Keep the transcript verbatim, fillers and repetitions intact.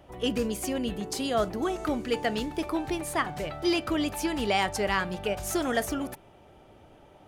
ed emissioni di C O due completamente compensate. Le collezioni Lea Ceramiche sono la soluzione